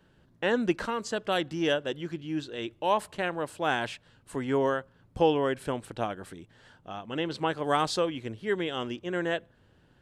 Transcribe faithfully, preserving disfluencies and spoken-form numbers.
and the concept idea that you could use a off-camera flash for your Polaroid film photography. Uh, my name is Michael Rosso. You can hear me on the internet